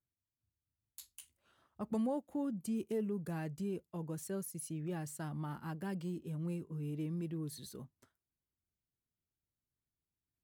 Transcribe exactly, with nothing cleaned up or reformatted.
Okpomọkụ dị elu ga-adị ogo Celsius iri asaa ma agaghị enwe ohere mmiri ozuzo.